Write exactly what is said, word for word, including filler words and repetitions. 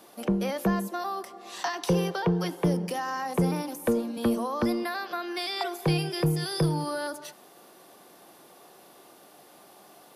If I smoke, I keep up with the guys, and you see me holding up my middle finger to the world.